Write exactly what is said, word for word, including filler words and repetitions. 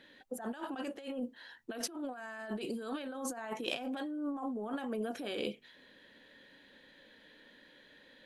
Giám đốc marketing, nói chung là định hướng về lâu dài thì em vẫn mong muốn là mình có thể